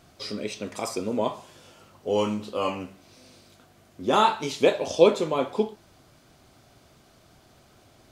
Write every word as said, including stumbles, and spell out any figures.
Schon echt eine krasse Nummer. Und ähm, ja, ich werde auch heute mal gucken,